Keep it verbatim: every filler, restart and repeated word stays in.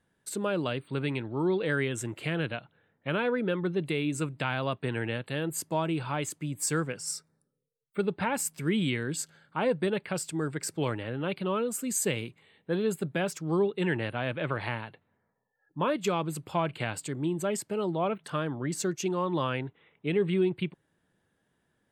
Most of my life living in rural areas in Canada, and I remember the days of dial-up internet and spotty high-speed service. For the past three years, I have been a customer of Xplornet, and I can honestly say that it is the best rural internet I have ever had. My job as a podcaster means I spend a lot of time researching online, interviewing people